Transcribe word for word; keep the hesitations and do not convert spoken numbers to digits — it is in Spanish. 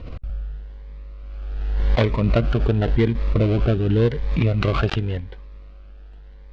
El contacto con la piel provoca dolor y enrojecimiento.